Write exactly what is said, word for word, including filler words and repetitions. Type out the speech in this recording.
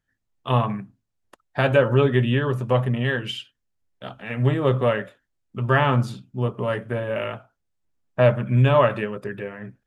um, had that really good year with the Buccaneers, Uh, and we look like the Browns look like they uh, have no idea what they're doing.